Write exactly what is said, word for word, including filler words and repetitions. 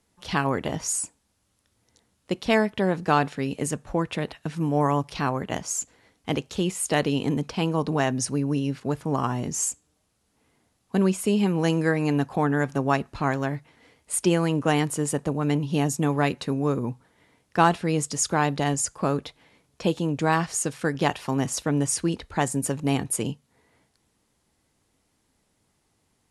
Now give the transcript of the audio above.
Cowardice. The character of Godfrey is a portrait of moral cowardice and a case study in the tangled webs we weave with lies. When we see him lingering in the corner of the white parlor, stealing glances at the woman he has no right to woo, Godfrey is described as, quote, taking draughts of forgetfulness from the sweet presence of Nancy.